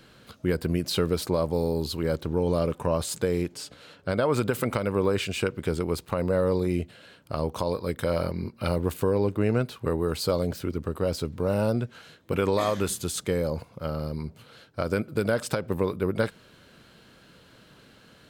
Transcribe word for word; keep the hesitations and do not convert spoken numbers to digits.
We had to meet service levels. We had to roll out across states. And that was a different kind of relationship because it was primarily, I'll call it like um, a referral agreement where we were selling through the Progressive brand, but it allowed us to scale. Um, uh, then the next type of, the next